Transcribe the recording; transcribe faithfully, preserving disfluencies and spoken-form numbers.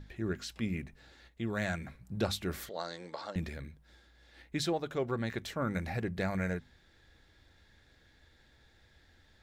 Pyrrhic speed. He ran, duster flying behind him. He saw the cobra make a turn and headed down in it.